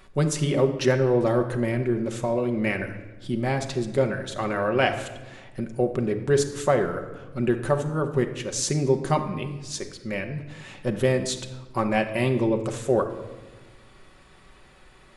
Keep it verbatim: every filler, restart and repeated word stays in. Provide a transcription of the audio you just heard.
Whence he outgeneraled our commander in the following manner. He massed his gunners on our left, and opened a brisk fire, under cover of which a single company, six men, advanced on that angle of the fort.